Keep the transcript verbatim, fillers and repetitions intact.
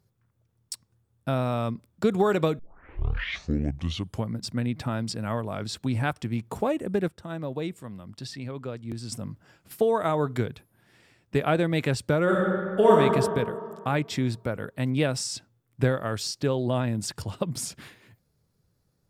Um, good word about full of disappointments many times in our lives. We have to be quite a bit of time away from them to see how God uses them for our good. They either make us better or make us bitter. I choose better. And yes, there are still Lions clubs